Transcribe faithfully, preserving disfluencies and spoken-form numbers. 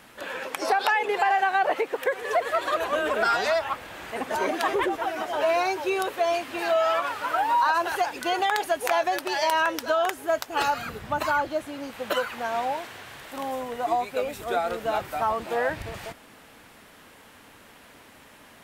Isa pa, hindi pala naka-record. Thank you, thank you. Um, dinners at seven p m Those that have massages, you need to book now through the office or through the counter.